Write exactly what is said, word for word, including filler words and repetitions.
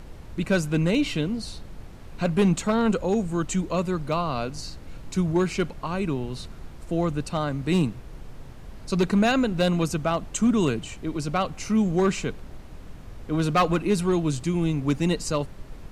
because the nations had been turned over to other gods to worship idols for the time being. So the commandment then was about tutelage. It was about true worship. It was about what Israel was doing within itself